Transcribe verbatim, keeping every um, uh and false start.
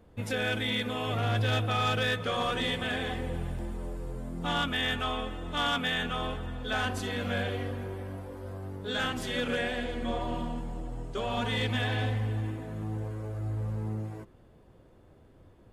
Interrimo ad appare dorime, ameno, ameno, lancire, lanciremo dorime.